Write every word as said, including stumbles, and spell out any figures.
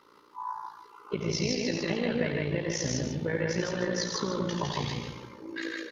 It is used in Ayurvedic medicine where it is known as Kurun coffee.